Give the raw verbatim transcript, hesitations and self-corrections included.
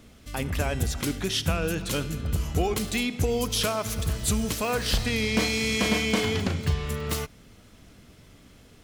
Ein kleines Glück gestalten und die Botschaft zu verstehen.